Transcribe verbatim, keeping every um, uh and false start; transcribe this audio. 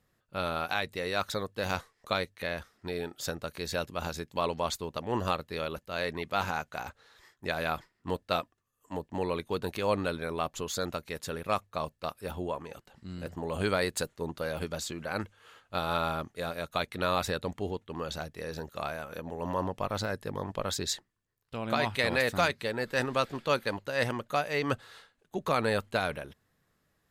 ää, äiti ei jaksanut tehdä kaikkea, niin sen takia sieltä vähän sitten valui vastuuta mun hartioille, tai ei niin vähääkään. Ja, ja, mutta, mutta mulla oli kuitenkin onnellinen lapsuus sen takia, että se oli rakkautta ja huomiota. Mm. Että mulla on hyvä itsetunto ja hyvä sydän. Ää, ja, ja kaikki nämä asiat on puhuttu myös äiti ja isän kanssa. Ja, ja mulla on maailman paras äiti ja maailman paras isi. Kaikkein ei, kaikkein ei tehnyt välttämättä oikein, mutta eihän me, ei me, kukaan ei ole täydellinen.